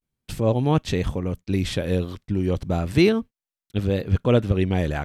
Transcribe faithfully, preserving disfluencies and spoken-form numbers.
פלטפורמות שיכולות להישאר תלויות באוויר, ו- וכל הדברים האלה.